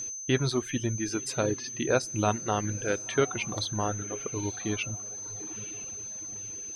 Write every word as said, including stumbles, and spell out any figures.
Ebenso fiel in diese Zeit die ersten Landnahmen der türkischen Osmanen auf europäischen.